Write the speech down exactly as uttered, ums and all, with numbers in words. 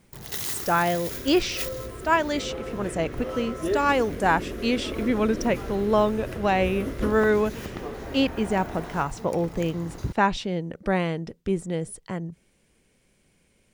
style-ish, stylish if you want to say it quickly, style-ish if you want to take the long way through. It is our podcast for all things fashion, brand, business, and